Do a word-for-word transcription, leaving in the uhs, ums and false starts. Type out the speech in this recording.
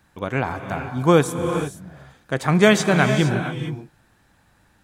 결과를 낳았다. 이거였습니다. 그러니까 장재환 씨가 남긴